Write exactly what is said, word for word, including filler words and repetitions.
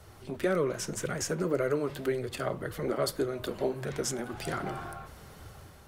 piano lessons, and I said, no, but I don't want to bring a child back from the hospital into home that doesn't have a piano.